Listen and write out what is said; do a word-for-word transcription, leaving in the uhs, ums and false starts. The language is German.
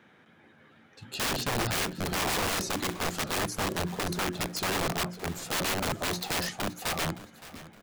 Die Kirchen halten regelmäßige Konferenzen und Konsultationen ab und fördern den Austausch von Pfarrern.